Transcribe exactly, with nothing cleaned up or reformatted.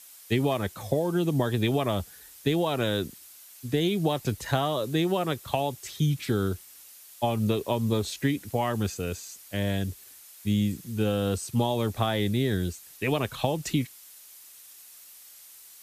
They want to corner the market. They want to, they want to, they want to tell, they want to call teacher on the, on the street pharmacists and the, the smaller pioneers. They want to call teacher